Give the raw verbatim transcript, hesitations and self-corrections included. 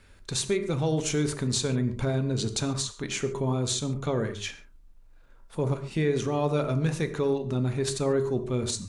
To speak the whole truth concerning Pen is a task which requires some courage, for he is rather a mythical than a historical person.